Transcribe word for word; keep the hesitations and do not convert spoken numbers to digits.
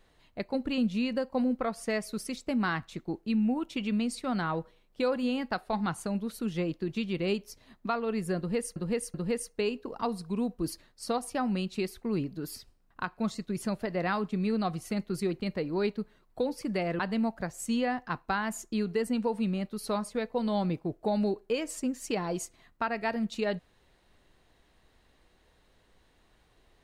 É compreendida como um processo sistemático e multidimensional que orienta a formação do sujeito de direitos, valorizando o respeito aos grupos socialmente excluídos. A Constituição Federal de mil novecentos e oitenta e oito considera a democracia, a paz e o desenvolvimento socioeconômico como essenciais para garantir a